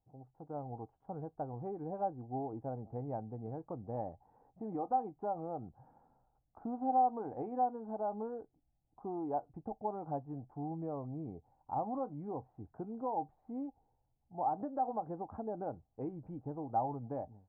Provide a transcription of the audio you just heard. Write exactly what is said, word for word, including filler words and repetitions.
공수처장으로 추천을 했다 그럼 회의를 해가지고 이 사람이 되니 안 되니 할 건데, 지금 여당 입장은 그 사람을, A라는 사람을 그 야, 비토권을 가진 두 명이 아무런 이유 없이, 근거 없이 뭐 안 된다고만 계속 하면은 A, B 계속 나오는데 네.